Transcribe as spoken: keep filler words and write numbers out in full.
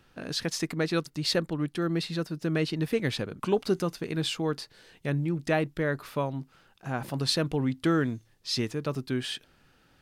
uh, schetste ik een beetje dat die sample return missies, dat we het een beetje in de vingers hebben. Klopt het dat we in een soort ja, nieuw tijdperk van, uh, van de sample return zitten? Dat het dus